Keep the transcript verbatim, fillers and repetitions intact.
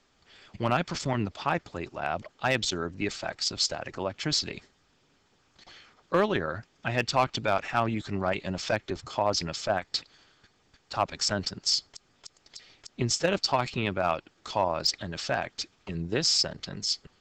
When I performed the pie plate lab, I observed the effects of static electricity. Earlier, I had talked about how you can write an effective cause and effect topic sentence. Instead of talking about cause and effect in this sentence,